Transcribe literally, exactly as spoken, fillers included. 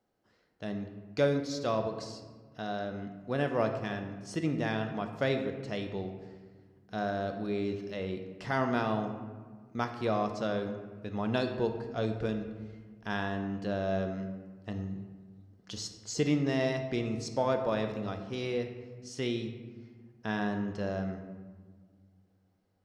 then going to Starbucks um, whenever I can, sitting down at my favourite table uh, with a caramel macchiato, with my notebook open, and um, and just sitting there, being inspired by everything I hear, see, and um,